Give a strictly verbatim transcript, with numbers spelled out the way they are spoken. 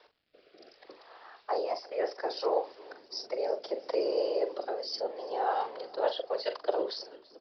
А если я скажу: Стрелки, ты бросил меня, мне тоже будет грустно.